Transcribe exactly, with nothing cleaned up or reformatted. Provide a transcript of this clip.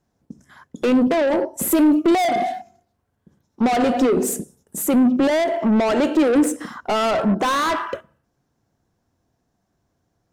into simpler molecules, simpler molecules uh, that